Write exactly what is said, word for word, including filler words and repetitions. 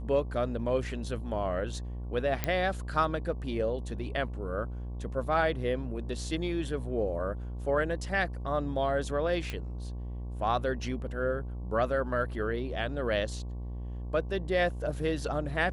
book on the motions of Mars with a half-comic appeal to the Emperor to provide him with the sinews of war for an attack on Mars relations, Father Jupiter, Brother Mercury, and the rest, but the death of his unhappy